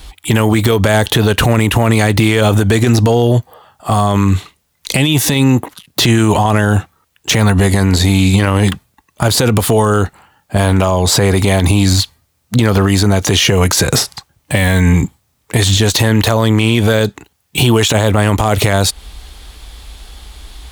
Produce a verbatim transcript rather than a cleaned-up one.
you know, we go back to the twenty twenty idea of the Biggins Bowl. Um, anything to honor Chandler Biggins. He, you know, he, I've said it before and I'll say it again. He's, you know, the reason that this show exists. And it's just him telling me that he wished I had my own podcast.